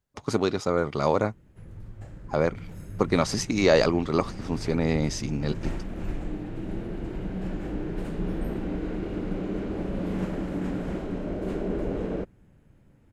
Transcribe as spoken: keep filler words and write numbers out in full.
Poco se podría saber la hora. A ver, porque no sé si hay algún reloj que funcione sin el pito.